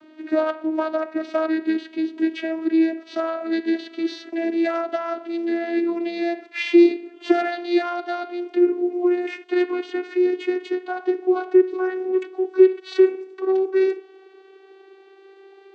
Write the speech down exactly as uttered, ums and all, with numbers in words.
Gamalakesa lidiscis decembriet sa lidiscis meriadat in iunie și sereniadat in târgul și trebuie să fie cercetate cu atât mai mult cu cât sunt probe